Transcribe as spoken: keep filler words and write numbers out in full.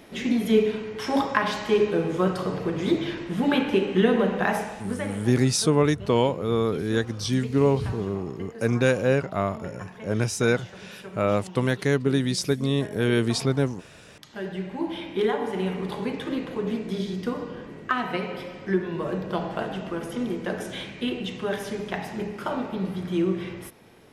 Utilisez pour acheter votre produit, vous mettez le mot de passe. Vous allez... Vyrýsovali to, jak dřív bylo N D R a N S R, v tom, jaké byly výslední, výsledné. Du coup, et là vous allez retrouver tous les produits digitaux avec le mode d'emploi du PowerStream Detox et du PowerStream Caps, mais comme une vidéo.